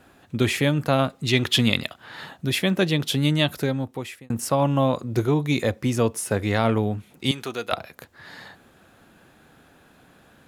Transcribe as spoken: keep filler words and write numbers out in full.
do Święta Dziękczynienia. Do Święta Dziękczynienia, któremu poświęcono drugi epizod serialu Into the Dark.